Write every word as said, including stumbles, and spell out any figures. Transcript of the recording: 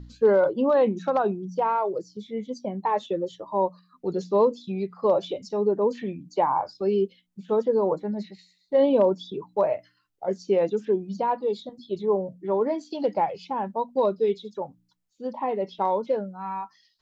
是因为你说到瑜伽，我其实之前大学的时候，我的所有体育课选修的都是瑜伽，所以你说这个我真的是深有体会。而且就是瑜伽对身体这种柔韧性的改善，包括对这种姿态的调整啊，